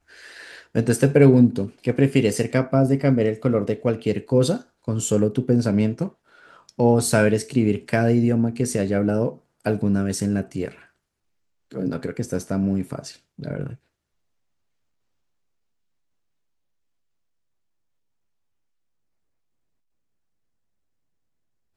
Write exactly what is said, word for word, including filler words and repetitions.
Entonces te pregunto, ¿qué prefieres? ¿Ser capaz de cambiar el color de cualquier cosa con solo tu pensamiento o saber escribir cada idioma que se haya hablado alguna vez en la Tierra? Bueno, creo que esta está muy fácil, la verdad.